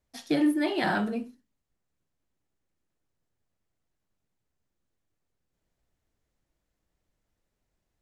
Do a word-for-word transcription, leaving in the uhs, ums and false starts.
Acho que eles nem abrem.